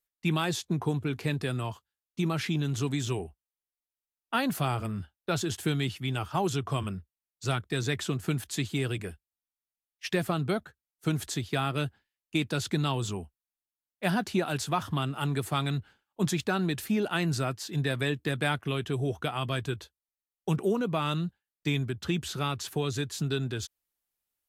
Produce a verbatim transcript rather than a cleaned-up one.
Die meisten Kumpel kennt er noch, die Maschinen sowieso. Einfahren, das ist für mich wie nach Hause kommen, sagt der sechsundfünfzigjährige. Stefan Böck, fünfzig Jahre, geht das genauso. Er hat hier als Wachmann angefangen und sich dann mit viel Einsatz in der Welt der Bergleute hochgearbeitet. Und ohne Bahn, den Betriebsratsvorsitzenden des